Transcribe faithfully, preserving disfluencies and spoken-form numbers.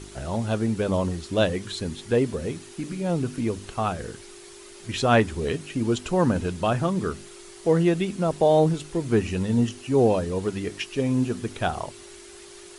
Well, having been on his legs since daybreak, he began to feel tired. Besides which, he was tormented by hunger, for he had eaten up all his provision in his joy over the exchange of the cow.